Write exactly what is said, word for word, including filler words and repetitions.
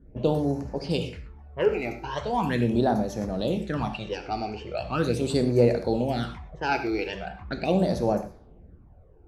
သုံးဘူးโอเคဘာလို့ဒီနေ့ဘာတော့မှမလဲလို့မေးလာမယ်ဆိုရင်တော့လေကျွန်တော်မှဖြေစရာဘာမှမရှိပါဘူးဘာလို့ဆို social media တွေအကုန်လုံးကအစားအကျိုးတွေလည်းပါအကောင်းတဲ့အဆိုက